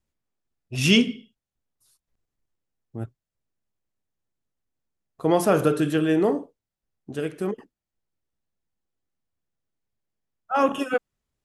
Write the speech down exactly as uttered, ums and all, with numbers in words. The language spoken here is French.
J. Ouais. Comment ça, je dois te dire les noms directement? Ah, ok, ouais.